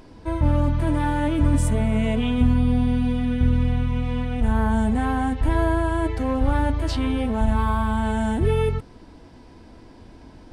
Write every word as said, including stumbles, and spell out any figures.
私は